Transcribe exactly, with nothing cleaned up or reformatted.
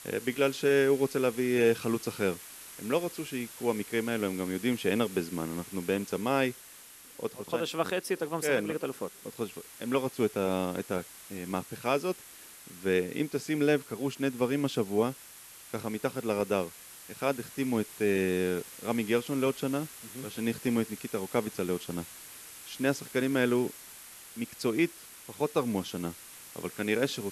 בגלל שהוא רוצה להביא חלוץ אחר. הם לא רצו שיקרו המקרים האלו, הם גם יודעים שאין הרבה זמן, אנחנו באמצע מאי, עוד חודש וחצי, אתה כבר מסיים ליגת אלופות. הם לא רצו את המהפכה הזאת, ואם תשים לב, קרו שני דברים השבוע, ככה מתחת לרדאר. אחד, החתימו את רמי גרשון לעוד שנה, והשני החתימו את ניקיטה רוקביצה לעוד שנה. שני השחקנים האלו מקצועית פחות תרמו השנה, אבל כנראה